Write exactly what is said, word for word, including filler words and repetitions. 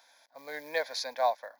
A munificent offer.